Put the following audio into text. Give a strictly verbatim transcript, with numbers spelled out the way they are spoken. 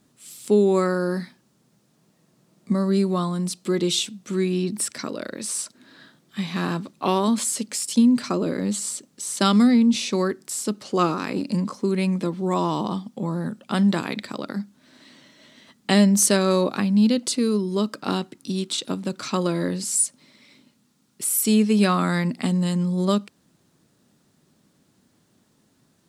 for Marie Wallens British Breeds colors. I have all sixteen colors. Some are in short supply, including the raw or undyed color. And so I needed to look up each of the colors, see the yarn, and then look